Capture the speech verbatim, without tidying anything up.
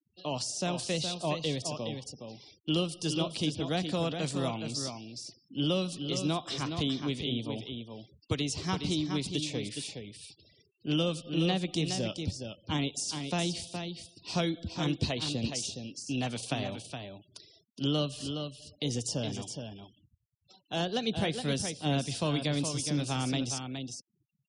or selfish, or, selfish or, irritable. or irritable. Love does Love not keep, does a, not record keep a record of wrongs. Of wrongs. Love, Love is not happy, is not happy with, evil, with evil, but is happy, but is happy with, the with the truth. Love, Love never, gives, never up, gives up, and its and faith, its faith hope, hope, and patience, and patience never, fail. never fail. Love, Love is eternal. Is eternal. Uh, let me pray uh, for let us, pray for uh, us before uh, we go before into we some, go of, our some main of our main